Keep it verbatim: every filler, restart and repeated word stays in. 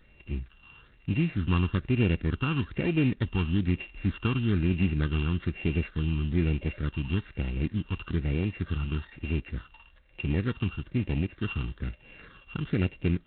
Dziś w manufakturze reportażu chciałbym opowiedzieć historię ludzi zmagających się ze swoim bólem po stracie dziecka, ale i odkrywających radość życia. Czy może w tym wszystkim pomóc piosenka? Sam się nad tym